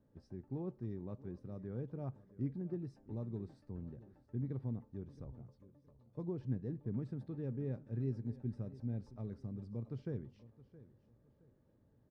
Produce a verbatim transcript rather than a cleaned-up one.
kas ir kloti Latvijas radio ētrā iknedēļas Latgolas stuņģa. Pie mikrofona Juris Saukāns. Pagošu nedēļu pie mums studijā bija Riezeknes pilsētas mērs Aleksandrs Bartoševičs.